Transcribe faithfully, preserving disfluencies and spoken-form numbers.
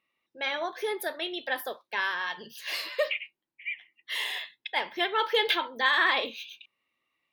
แม้ว่าเพื่อนจะไม่มีประสบการณ์ แต่เพื่อนว่าเพื่อนทำได้